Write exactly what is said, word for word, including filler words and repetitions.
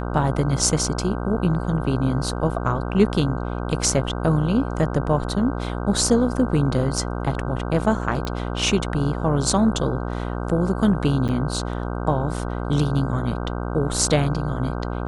by the necessity or inconvenience of outlooking, except only that the bottom or sill of the windows, at whatever height, should be horizontal for the convenience of leaning on it or standing on it